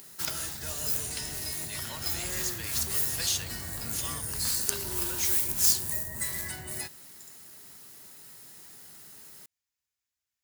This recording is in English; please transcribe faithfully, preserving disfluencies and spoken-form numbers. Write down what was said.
The economy is based on fishing, farmers, and other trades.